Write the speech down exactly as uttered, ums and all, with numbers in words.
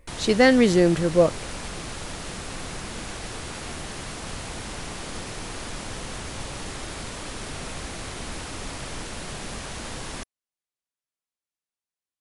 She then resumed her book.